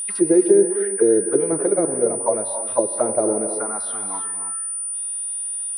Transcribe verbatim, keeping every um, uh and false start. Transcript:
چیزایی که ببین من خیلی قبول دارم خواستن توانستن است و اینا،